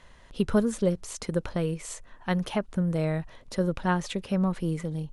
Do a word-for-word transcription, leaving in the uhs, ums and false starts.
He put his lips to the place and kept them there till the plaster came off easily.